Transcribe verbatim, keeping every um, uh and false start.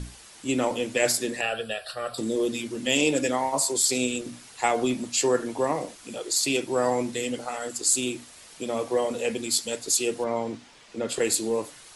you know, invested in having that continuity remain, and then also seeing how we've matured and grown. You know, to see a grown Damon Hines, to see, you know, a grown Ebony Smith, to see a grown, you know, Tracy Wolf.